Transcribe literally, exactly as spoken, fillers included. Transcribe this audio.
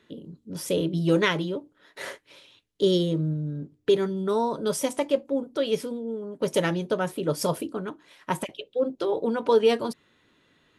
eh, no sé, billonario, em, pero no, no sé hasta qué punto, y es un cuestionamiento más filosófico, ¿no? Hasta qué punto uno podría